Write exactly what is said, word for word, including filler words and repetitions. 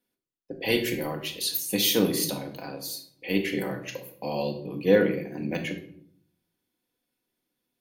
The Patriarch is officially styled as "Patriarch of all Bulgaria and Metro".